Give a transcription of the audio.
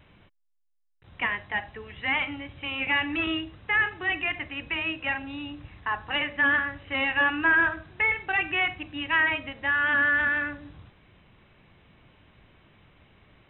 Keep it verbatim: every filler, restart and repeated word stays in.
Quand t'as tout jeune, cher ami, ta braguette est bien garnie. À présent, cher amant, belle braguette et piraille dedans.